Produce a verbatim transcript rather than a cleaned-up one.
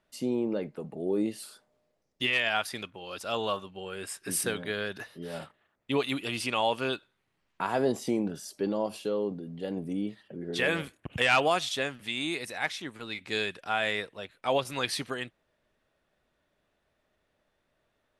seen like The Boys? Yeah, I've seen The Boys. I love The Boys. It's so Yeah, good. yeah. You what? You have you seen all of it? I haven't seen the spin-off show, the Gen V. Have you heard of that? Gen, yeah, I watched Gen V. It's actually really good. I like. I wasn't like super into